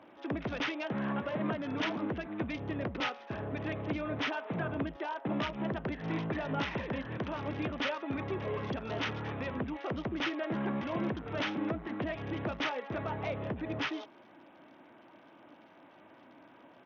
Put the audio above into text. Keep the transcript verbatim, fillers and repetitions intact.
Mit zwei Fingern, aber in meinen Ohren zeigt Gewicht in den Pub. Mit Lektion und Cut, starre mit der Atmung auf, alter P C-Spieler macht. Ich parodiere Werbung mit ironischer Message, während du versuchst mich in eine Schablone zu pressen und den Text nicht verfallst. Aber ey, für die Geschichte